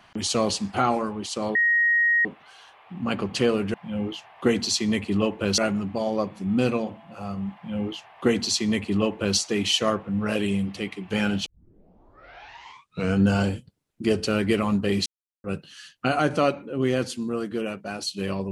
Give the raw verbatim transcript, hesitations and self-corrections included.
We saw some power. We saw Michael Taylor. You know, it was great to see Nicky Lopez driving the ball up the middle. Um, you know, it was great to see Nicky Lopez stay sharp and ready and take advantage and uh, get uh, get on base. But I, I thought we had some really good at bats today all the way.